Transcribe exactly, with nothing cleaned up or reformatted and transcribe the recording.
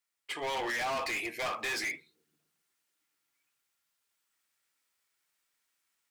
virtual reality, he felt dizzy.